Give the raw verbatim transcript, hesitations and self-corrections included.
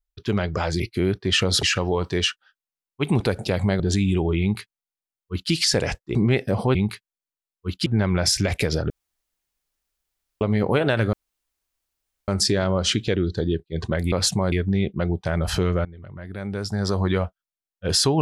tömegbázik őt, és az is volt, és hogy mutatják meg az íróink, hogy kik szerették, hogy, hogy ki nem lesz lekezelő. Valami olyan eleganciával sikerült egyébként meg azt majd írni, meg utána fölvenni, meg megrendezni, ez ahogy a szól